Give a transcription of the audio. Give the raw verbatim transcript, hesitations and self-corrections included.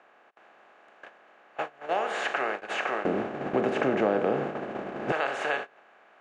I was screwing the screw with a screwdriver. Then I said,